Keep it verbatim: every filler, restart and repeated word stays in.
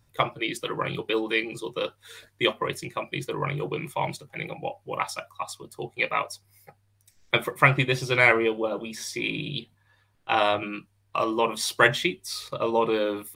companies that are running your buildings or the, the operating companies that are running your wind farms, depending on what, what asset class we're talking about. And fr frankly, this is an area where we see um, a lot of spreadsheets, a lot of